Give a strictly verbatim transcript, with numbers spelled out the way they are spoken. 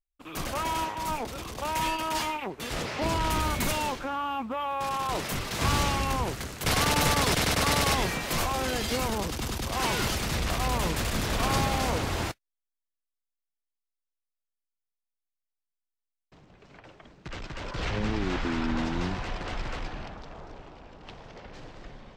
Oh! Oh! Combo! Combo! Oh! Oh! Oh! Oh, the devil! Oh! Oh! Oh!